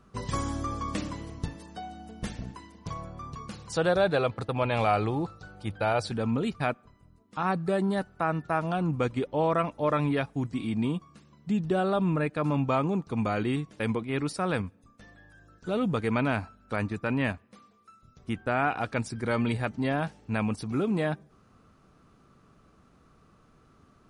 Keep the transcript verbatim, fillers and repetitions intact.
Saudara, dalam pertemuan yang lalu, kita sudah melihat adanya tantangan bagi orang-orang Yahudi ini di dalam mereka membangun kembali tembok Yerusalem. Lalu bagaimana kelanjutannya? Kita akan segera melihatnya, namun sebelumnya,